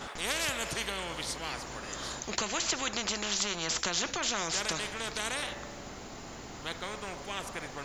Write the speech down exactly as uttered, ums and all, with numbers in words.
У кого сегодня день рождения? Скажи, пожалуйста.